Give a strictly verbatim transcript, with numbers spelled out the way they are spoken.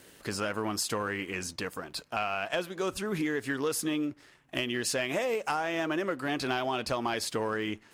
because everyone's story is different. Uh, as we go through here, if you're listening and you're saying, hey, I am an immigrant and I want to tell my story,